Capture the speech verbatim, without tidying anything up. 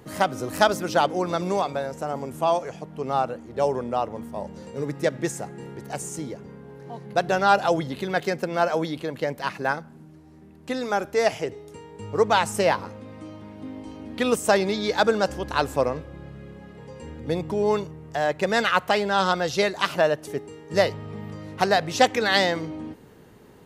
الخبز الخبز برجع بقول ممنوع مثلا من فوق يحطوا نار، يدوروا النار من فوق لانه بتيبسها بتقسيها. بدها نار قويه، كل ما كانت النار قويه كل ما كانت احلى. كل ما ارتاحت ربع ساعه كل الصينيه قبل ما تفوت على الفرن بنكون آه كمان عطيناها مجال احلى لتفت. ليه؟ هلا بشكل عام